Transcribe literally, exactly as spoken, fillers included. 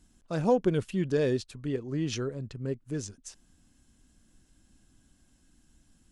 I hope in a few days to be at leisure and to make visits.